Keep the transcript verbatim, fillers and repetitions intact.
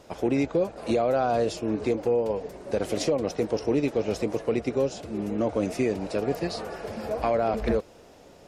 jurídico y ahora es un tiempo de reflexión. Los tiempos jurídicos, los tiempos políticos no coinciden muchas veces. Ahora creo